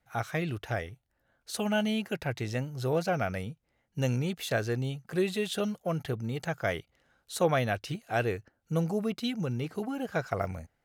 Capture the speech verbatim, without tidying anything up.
आखाइ-लुथाय, सनानि गोथारथिजों ज' जानानै, नोंनि फिसाजोनि ग्रेजुएशन अनथोबनि थाखाय समायनाथि आरो नंगुबैथि मोन्नैखौबो रोखा खालामो।